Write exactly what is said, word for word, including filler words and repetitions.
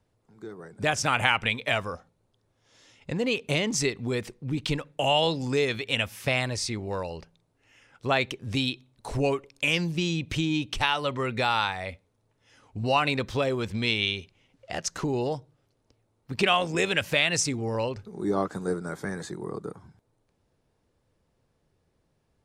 I'm good right now. That's not happening ever. And then he ends it with, we can all live in a fantasy world. Like the, quote, M V P caliber guy wanting to play with me. That's cool. We can all live in a fantasy world. We all can live in that fantasy world, though.